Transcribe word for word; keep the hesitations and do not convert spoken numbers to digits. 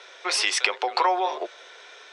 Російським покровом